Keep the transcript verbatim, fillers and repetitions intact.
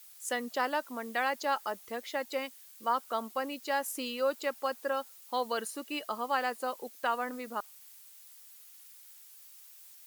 संचालक मंडळाच्या अध्यक्षाचें वा कंपनीच्या सीईओचें पत्र हो वर्सुकी अहवालाचो उक्तावण विभाग.